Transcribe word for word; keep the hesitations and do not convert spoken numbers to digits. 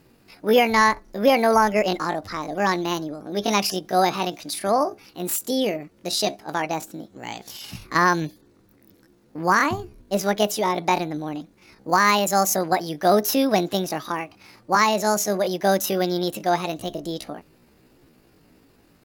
we are not, we are no longer in autopilot. We're on manual, and we can actually go ahead and control and steer the ship of our destiny. Right. Um, why is what gets you out of bed in the morning. Why is also what you go to when things are hard. Why is also what you go to when you need to go ahead and take a detour.